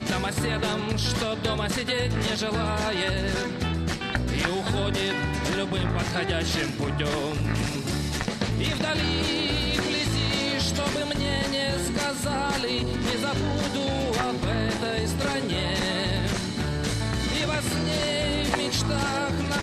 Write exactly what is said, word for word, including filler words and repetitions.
Домоседом, что дома сидеть не желает и уходит любым подходящим путем. И вдали, вблизи, чтобы мне не сказали, не забуду об этой стране. И во сне, в мечтах